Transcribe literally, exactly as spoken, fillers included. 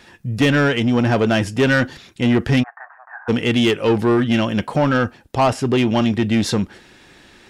dinner and you want to have a nice dinner and you're paying attention to some idiot over, you know, in a corner, possibly wanting to do some